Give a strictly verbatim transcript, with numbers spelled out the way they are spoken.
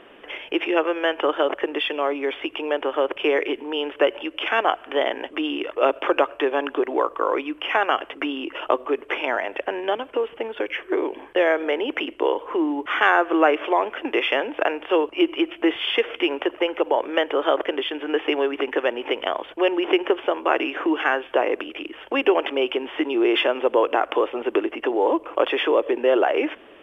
If you have a mental health condition or you're seeking mental health care, it means that you cannot then be a productive and good worker, or you cannot be a good parent. And none of those things are true. There are many people who have lifelong conditions, and so it, it's this shifting to think about mental health conditions in the same way we think of anything else. When we think of somebody who has diabetes, we don't make insinuations about that person's ability to walk or to show up in their life.